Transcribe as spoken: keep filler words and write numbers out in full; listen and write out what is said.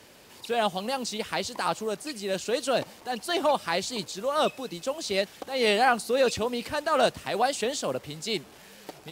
虽然黄亮旗还是打出了自己的水准，但最后还是以直落二不敌中贤，但也让所有球迷看到了台湾选手的拼劲。